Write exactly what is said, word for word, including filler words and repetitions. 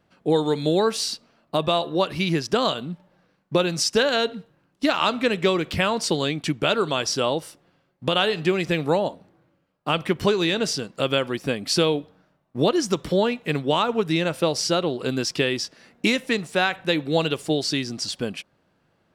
or remorse about what he has done, but instead, yeah, I'm going to go to counseling to better myself, but I didn't do anything wrong. I'm completely innocent of everything. So what is the point, and why would the N F L settle in this case if, in fact, they wanted a full season suspension?